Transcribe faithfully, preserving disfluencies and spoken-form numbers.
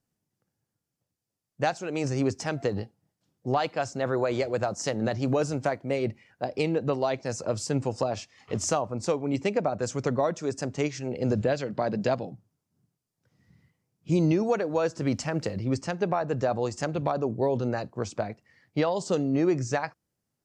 That's what it means that he was tempted like us in every way, yet without sin, and that he was in fact made uh, in the likeness of sinful flesh itself. And so when you think about this with regard to his temptation in the desert by the devil, he knew what it was to be tempted. He was tempted by the devil. He's tempted by the world in that respect. He also knew exactly